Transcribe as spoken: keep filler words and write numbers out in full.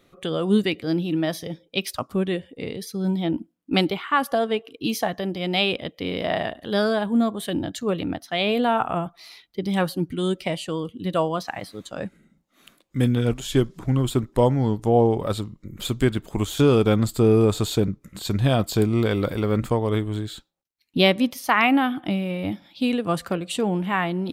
og udviklet en hel masse ekstra på det øh, sidenhen. Men det har stadigvæk i sig den D N A, at det er lavet af hundrede procent naturlige materialer, og det er det her sådan bløde casual, lidt oversized tøj. Men når du siger hundrede procent bomuld, hvor altså, så bliver det produceret et andet sted, og så sendt, sendt hertil, eller, eller hvordan foregår det helt præcis? Ja, vi designer øh, hele vores kollektion herinde